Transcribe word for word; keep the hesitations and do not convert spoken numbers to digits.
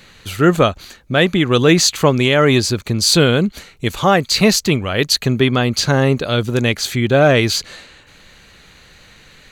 River may be released from the areas of concern if high testing rates can be maintained over the next few days.